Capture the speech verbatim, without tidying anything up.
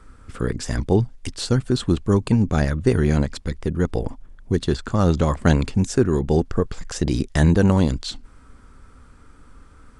For example, its surface was broken by a very unexpected ripple, which has caused our friend considerable perplexity and annoyance.